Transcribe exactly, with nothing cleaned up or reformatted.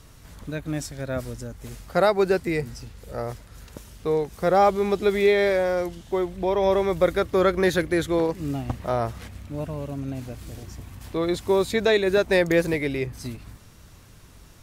रखने से खराब हो जाती है। खराब हो जाती है जी। हाँ, तो खराब मतलब ये कोई बोरों वोरों में बरकत तो रख नहीं सकते इसको? नहीं। हाँ, बोरों वोरों में नहीं बरकत रख सकते, तो इसको सीधा ही ले जाते हैं बेचने के लिए जी।